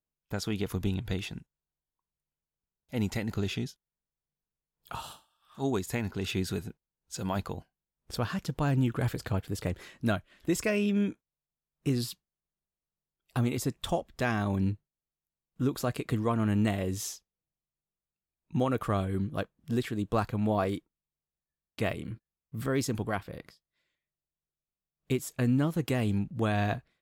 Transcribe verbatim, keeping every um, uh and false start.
That's what you get for being impatient. Any technical issues? Oh. Always technical issues with Sir Michael. So I had to buy a new graphics card for this game. No, this game is, I mean, it's a top-down, looks like it could run on a N E S, monochrome, like literally black and white game. Very simple graphics. It's another game where